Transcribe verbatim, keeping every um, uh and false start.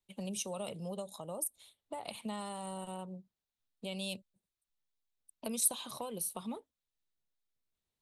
احنا نمشي وراء الموضة وخلاص. لا احنا يعني ده مش صح خالص، فاهمة؟